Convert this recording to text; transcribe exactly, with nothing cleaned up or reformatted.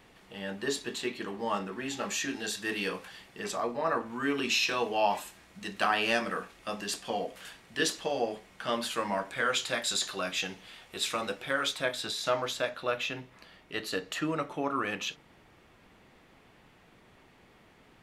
And this particular one, the reason I'm shooting this video is I want to really show off the diameter of this pole. This pole comes from our Paris, Texas collection. It's from the Paris, Texas Somerset collection. It's at two and a quarter inch.